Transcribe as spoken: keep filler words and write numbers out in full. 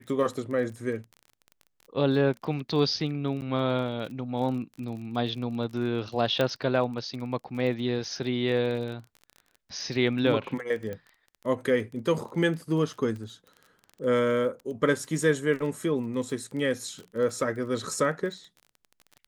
que tu gostas mais de ver? Olha, como estou assim numa, numa on- num- mais numa de relaxar, se calhar uma, assim, uma comédia seria, seria Uma melhor. comédia. Ok, então recomendo duas coisas. Uh, para se quiseres ver um filme, não sei se conheces a saga das Ressacas.